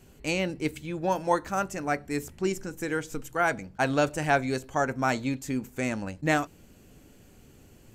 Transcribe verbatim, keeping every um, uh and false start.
And if you want more content like this, please consider subscribing. I'd love to have you as part of my YouTube family. Now,